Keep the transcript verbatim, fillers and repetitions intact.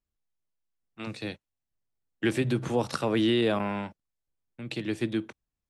Ok. Le fait de pouvoir travailler en... Ok, le fait de